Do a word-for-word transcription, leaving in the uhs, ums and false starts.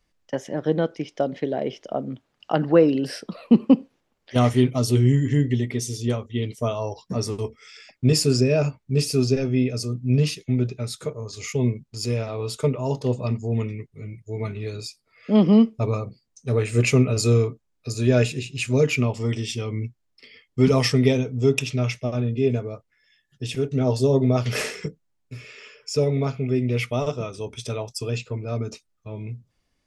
Das erinnert dich dann vielleicht an, an Wales. Ja, auf jeden, also hü hügelig ist es hier auf jeden Fall auch. Also nicht so sehr, nicht so sehr wie, also nicht unbedingt, also schon sehr, aber es kommt auch drauf an, wo man, wo man hier ist. Mhm. Aber, aber ich würde schon, also, also ja, ich, ich, ich wollte schon auch wirklich, ähm, würde auch schon gerne wirklich nach Spanien gehen, aber ich würde mir auch Sorgen machen, Sorgen machen wegen der Sprache, also ob ich dann auch zurechtkomme damit. Ähm,